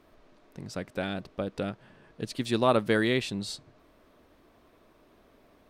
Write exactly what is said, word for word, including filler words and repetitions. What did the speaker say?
things like that. But uh, it gives you a lot of variations.